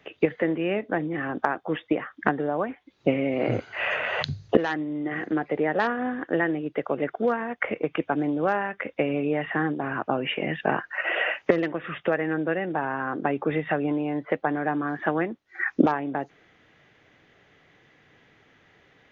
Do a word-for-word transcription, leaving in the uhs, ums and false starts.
irten die, baina ba, guztia galdu daue. E, lan materiala, lan egiteko lekuak, ekipamenduak, egia esan, ba, ba hoxe ez, ba, lehenko sustuaren ondoren, ba, ba ikusi zauenien ze panorama zauen, ba, hainbat